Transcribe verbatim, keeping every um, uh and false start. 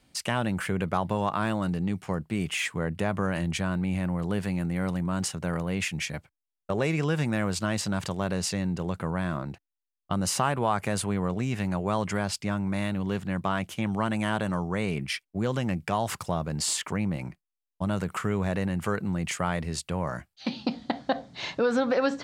scouting crew to Balboa Island in Newport Beach, where Deborah and John Meehan were living in the early months of their relationship. The lady living there was nice enough to let us in to look around. On the sidewalk as we were leaving, a well-dressed young man who lived nearby came running out in a rage, wielding a golf club and screaming. One of the crew had inadvertently tried his door. It was, it was,